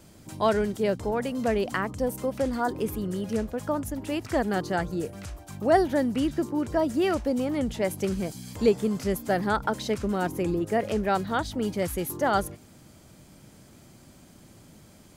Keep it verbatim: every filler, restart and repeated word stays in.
और उनके अकॉर्डिंग बड़े एक्टर्स को फिलहाल इसी मीडियम पर कंसंट्रेट करना चाहिए। वेल well, रणबीर कपूर का ये ओपिनियन इंटरेस्टिंग है, लेकिन जिस तरह अक्षय कुमार से लेकर इमरान हाशमी जैसे स्टार्स